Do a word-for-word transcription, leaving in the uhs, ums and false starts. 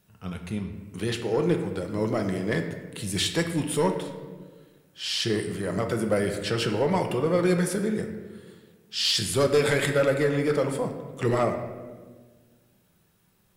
ענקים. ויש פה עוד נקודה מאוד מעניינת, כי זה שתי קבוצות, ש... ואמרת את זה בהקשר של רומא, אותו דבר לגבי סביליה, שזו הדרך היחידה להגיע לליגת האלופות. כלומר,